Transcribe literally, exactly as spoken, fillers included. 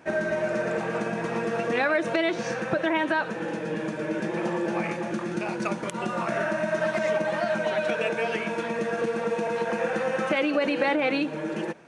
Whoever's finished, put their hands up. Teddy, Weddy, Bedheady.